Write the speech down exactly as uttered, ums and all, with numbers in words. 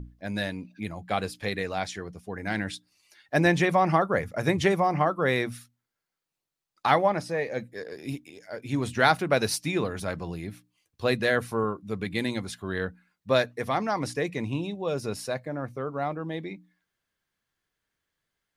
and then, you know, got his payday last year with the 49ers. And then Javon Hargrave. I think Javon Hargrave, I want to say uh, he, he was drafted by the Steelers, I believe, played there for the beginning of his career. But if I'm not mistaken, he was a second or third rounder, maybe.